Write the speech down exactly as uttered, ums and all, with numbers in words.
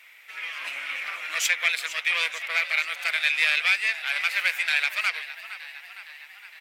No sé cuál es el motivo de Cospedal para no estar en el día del Bayern. Además es vecina de la zona. Pues...